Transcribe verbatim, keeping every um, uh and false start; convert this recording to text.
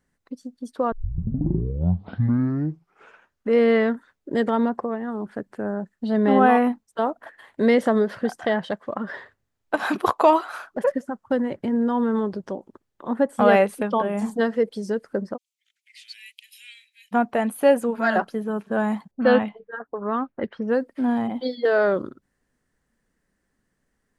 Petite histoire. Des, des dramas coréens, en fait, euh, j'aimais énormément Ouais. ça, mais ça me frustrait à chaque fois Pourquoi? parce que ça prenait énormément de temps. En fait, il y a Ouais, tout le c'est temps vrai. dix-neuf épisodes comme ça. Vingtaine, seize ou vingt Voilà, épisodes, ouais. seize, Ouais. dix-neuf ou vingt épisodes. Ouais. Puis, euh,